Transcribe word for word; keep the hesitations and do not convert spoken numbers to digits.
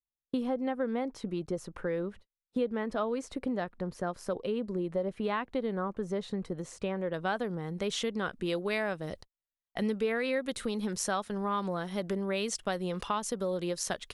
He had never meant to be disapproved. He had meant always to conduct himself so ably that if he acted in opposition to the standard of other men, they should not be aware of it. And the barrier between himself and Romola had been raised by the impossibility of such